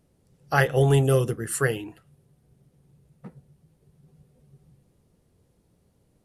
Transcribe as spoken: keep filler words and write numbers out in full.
I only know the refrain.